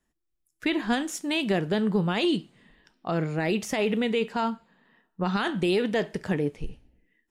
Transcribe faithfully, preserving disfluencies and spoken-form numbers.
फिर हंस ने गर्दन घुमाई और राइट साइड में देखा। वहाँ देवदत्त खड़े थे।